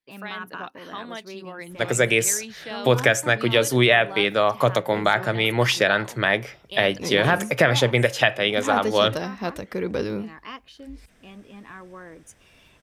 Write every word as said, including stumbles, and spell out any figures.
Friends about how much you are enjoying az egész the series show. podcastnek ugye az új el pé-d, a Katakombák, ami most jelent meg egy, hát kevesebb, mint egy hete igazából. Hát egy hete, hete körülbelül.